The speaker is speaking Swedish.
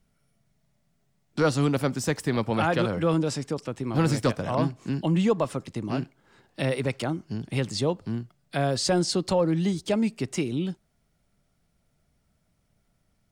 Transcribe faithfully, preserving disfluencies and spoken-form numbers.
Du har alltså hundrafemtiosex timmar på en vecka, Nej, du, eller hur? Du har hundrasextioåtta timmar hundrasextioåtta, på en vecka. Ja. Mm. Om du jobbar fyrtio timmar mm. eh, i veckan, mm. heltidsjobb. Mm. Eh, sen så tar du lika mycket till